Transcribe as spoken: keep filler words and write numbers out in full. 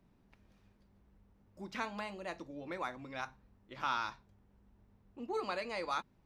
กูช่างแม่งก็ได้ตัวกูไม่ไหวกับมึงละไอ้ห่ามึงพูดออกมาได้ไงวะ